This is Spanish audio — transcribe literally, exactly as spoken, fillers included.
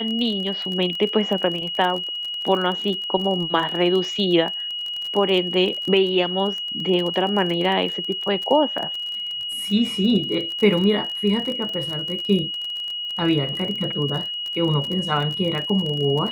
niño, su mente pues también estaba, por no así, como más reducida. Por ende, veíamos de otra manera ese tipo de cosas. Sí, sí, de- pero mira, fíjate que a pesar de que habían caricaturas que uno pensaban que era como bobas,